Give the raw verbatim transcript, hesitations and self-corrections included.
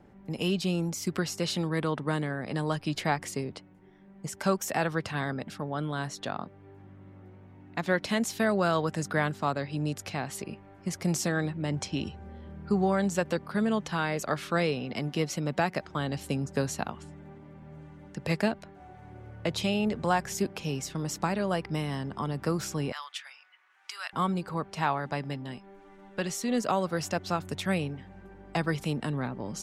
an aging, superstition-riddled runner in a lucky tracksuit, is coaxed out of retirement for one last job. After a tense farewell with his grandfather, he meets Cassie, his concerned mentee, who warns that their criminal ties are fraying and gives him a backup plan if things go south. The pickup? A chained black suitcase from a spider-like man on a ghostly L train, due at Omnicorp Tower by midnight. But as soon as Oliver steps off the train, everything unravels.